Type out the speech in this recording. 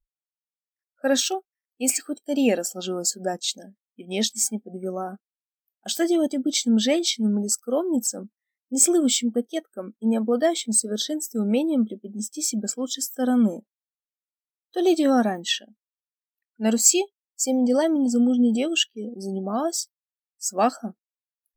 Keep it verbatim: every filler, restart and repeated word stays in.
Хорошо, если хоть карьера сложилась удачно и внешность не подвела. А что делать обычным женщинам или скромницам, не слывущим кокеткам и не обладающим в совершенстве умением преподнести себя с лучшей стороны? То ли дело раньше. На Руси всеми делами незамужней девушки занималась сваха.